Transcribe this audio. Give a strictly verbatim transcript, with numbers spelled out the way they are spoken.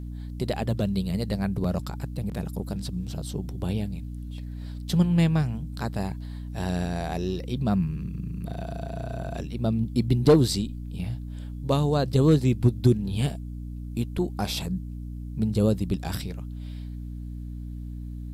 tidak ada bandingannya dengan dua rakaat yang kita lakukan sebelum salat subuh. Bayangin. Cuman memang kata uh, al-Imam uh, al-Imam Ibn Jauzi ya, bahwa jawazibud dunya itu asyad min jawazibil akhirah.